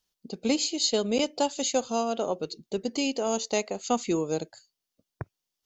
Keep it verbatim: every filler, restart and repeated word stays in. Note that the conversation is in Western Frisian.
De polysje sil mear tafersjoch hâlde op it te betiid ôfstekken fan fjurwurk.